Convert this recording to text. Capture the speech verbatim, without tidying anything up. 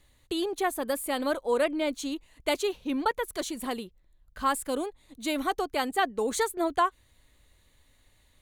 टीमच्या सदस्यांवर ओरडण्याची त्याची हिंमतच कशी झाली, खास करून जेव्हा तो त्यांचा दोषच नव्हता.